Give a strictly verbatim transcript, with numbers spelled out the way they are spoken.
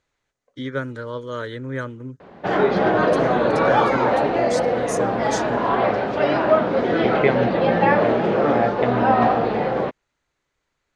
İyi ben de valla yeni uyandım. Artık artık erken oturdum işte bilgisayarın başına. Erken uyandım.